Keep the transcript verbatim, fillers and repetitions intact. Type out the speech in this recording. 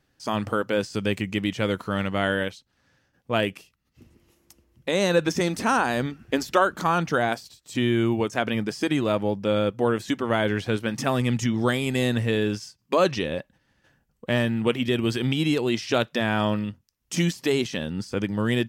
on purpose so they could give each other coronavirus. Like, and at the same time, in stark contrast to what's happening at the city level, the Board of Supervisors has been telling him to rein in his budget. And what he did was immediately shut down two stations, I think Marina